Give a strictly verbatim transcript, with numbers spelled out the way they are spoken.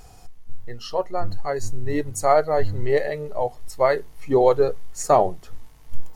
In Schottland heißen neben zahlreichen Meerengen auch zwei Fjorde Sound.